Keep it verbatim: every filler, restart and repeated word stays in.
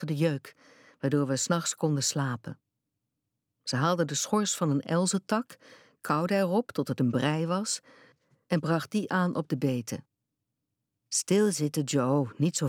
de jeuk, waardoor we 's nachts konden slapen. Ze haalde de schors van een elzentak, kauwde erop tot het een brei was en bracht die aan op de beten. Stil zitten, Joe, niet zo